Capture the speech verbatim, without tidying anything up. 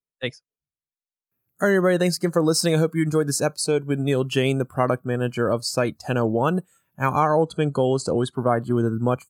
Thanks. All right, everybody. Thanks again for listening. I hope you enjoyed this episode with Neil Jane, the product manager of Site ten oh one. Now, our ultimate goal is to always provide you with as much